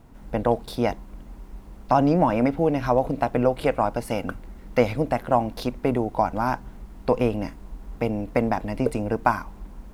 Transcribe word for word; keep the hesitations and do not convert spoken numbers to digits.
เป็นโรคเครียดตอนนี้หมอยังไม่พูดนะคะว่าคุณแตกเป็นโรคเครียดร้อยเปอร์เซ็นต์แต่ให้คุณแตกลองคิดไปดูก่อนว่าตัวเองเนี่ยเป็นเป็นแบบนั้นจริงๆหรือเปล่า